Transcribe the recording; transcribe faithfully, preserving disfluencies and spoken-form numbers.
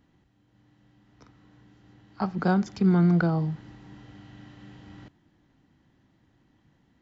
афганский мангал